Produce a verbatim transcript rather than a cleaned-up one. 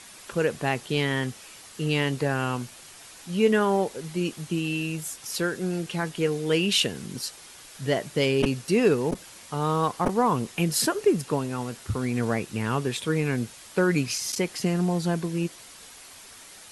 put it back in. And, um, you know, the these certain calculations that they do uh, are wrong. And something's going on with Purina right now. There's three hundred thirty-six animals, I believe,